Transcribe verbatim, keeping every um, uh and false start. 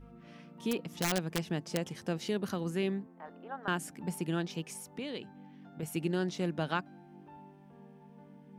כי אפשר לבקש מהצ'אט לכתוב שיר בחרוזים על אילון מאסק בסגנון שייקספירי, בסגנון של ברק